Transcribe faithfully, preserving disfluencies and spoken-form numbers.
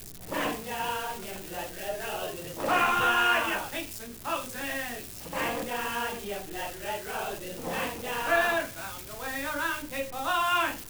Ah, you pinks and posies! Hang on, you blood red roses, hang on! We're bound away around Cape Horn!